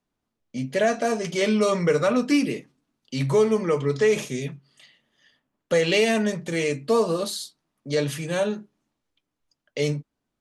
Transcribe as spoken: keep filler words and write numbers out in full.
y trata de que él lo, en verdad lo tire. Y Gollum lo protege, pelean entre todos y al final en,